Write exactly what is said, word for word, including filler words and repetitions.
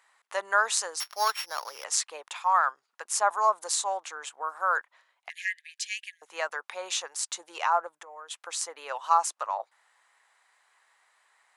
The nurses fortunately escaped harm, but several of the soldiers were hurt and had to be taken with the other patients to the out-of-doors Presidio Hospital.